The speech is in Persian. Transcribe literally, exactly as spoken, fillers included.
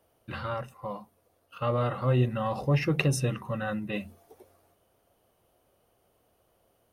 حرفها، خبرهای ناخوش و کسل کننده